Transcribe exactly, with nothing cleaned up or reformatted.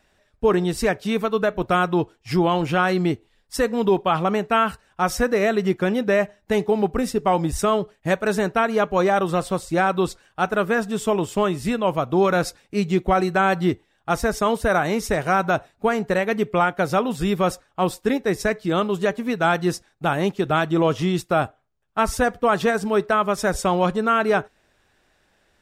por iniciativa do deputado João Jaime. Segundo o parlamentar, a C D L de Canindé tem como principal missão representar e apoiar os associados através de soluções inovadoras e de qualidade. A sessão será encerrada com a entrega de placas alusivas aos trinta e sete anos de atividades da entidade lojista. A septuagésima oitava sessão ordinária